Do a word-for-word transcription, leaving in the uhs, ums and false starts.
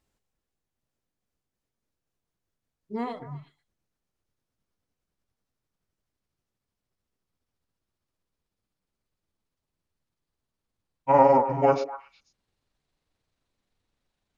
Hum. Ah, eu acho,